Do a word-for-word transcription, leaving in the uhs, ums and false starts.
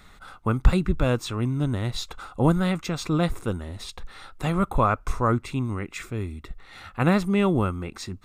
When baby birds are in the nest, or when they have just left the nest, they require protein-rich food. And as mealworm mix is